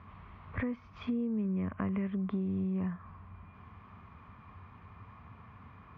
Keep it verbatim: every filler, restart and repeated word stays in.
прости меня аллергия